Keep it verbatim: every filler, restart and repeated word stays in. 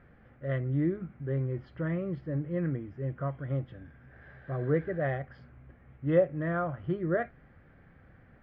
and you, being estranged and enemies in comprehension by wicked acts, yet now he rec